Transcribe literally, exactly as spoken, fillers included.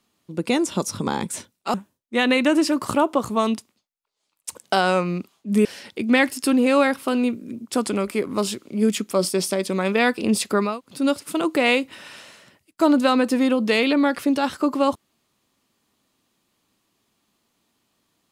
bekend had gemaakt. Oh, ja, nee, dat is ook grappig, want um, die, ik merkte toen heel erg van, die, ik zat toen ook, was, YouTube was destijds al mijn werk, Instagram ook. Toen dacht ik van, oké, okay, ik kan het wel met de wereld delen, maar ik vind het eigenlijk ook wel